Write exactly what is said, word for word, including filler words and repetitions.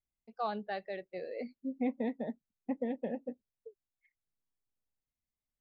कौन था करते हुए।